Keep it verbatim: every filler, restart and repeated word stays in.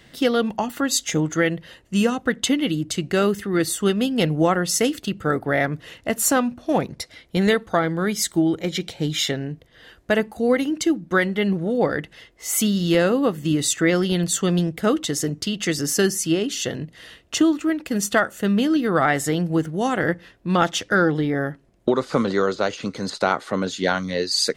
Curriculum offers children the opportunity to go through a swimming and water safety program at some point in their primary school education. But according to Brendan Ward, C E O of the Australian Swimming Coaches and Teachers Association, children can start familiarising with water much earlier. Water familiarisation can start from as young as six